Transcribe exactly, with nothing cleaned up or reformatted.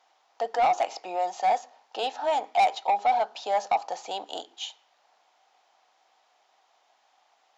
The girl's experiences gave her an edge over her peers of the same age.